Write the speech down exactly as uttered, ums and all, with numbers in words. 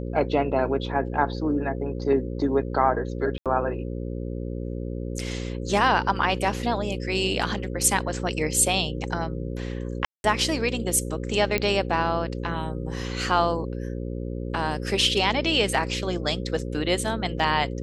agenda, which has absolutely nothing to do with God or spirituality. Yeah, um, I definitely agree one hundred percent with what you're saying. Um, I was actually reading this book the other day about um, how uh, Christianity is actually linked with Buddhism, and that